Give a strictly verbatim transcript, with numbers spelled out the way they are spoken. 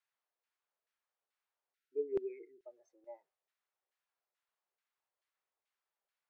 New Year in Pangasinan.